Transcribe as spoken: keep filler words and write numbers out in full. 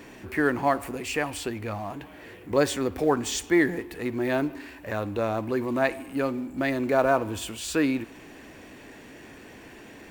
Pure in heart, for they shall see God. Blessed are the poor in spirit, amen. And uh, I believe when that young man got out of his seat,